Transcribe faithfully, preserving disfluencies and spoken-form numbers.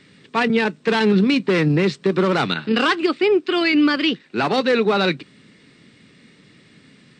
España transmiten este programa. Radio Centro en Madrid. La Voz del Guadalquivir.